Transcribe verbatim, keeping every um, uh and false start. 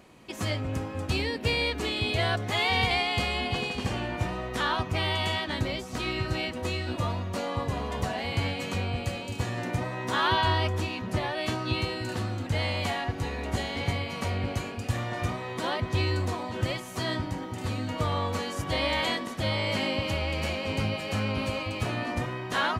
He said, you give me a pain. How can I miss you if you won't go away? I keep telling you day after day, but you won't listen. You always stay and stay. How